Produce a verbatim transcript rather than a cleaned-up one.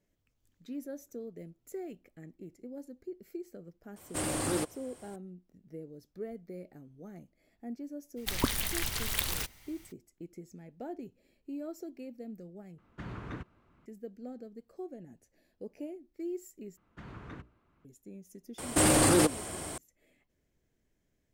Jesus told them, take and eat. It was the feast of the Passover. So um, there was bread there and wine. And Jesus told them, take this bread, eat it. It is my body. He also gave them the wine. It is the blood of the covenant. Okay, this is the institution.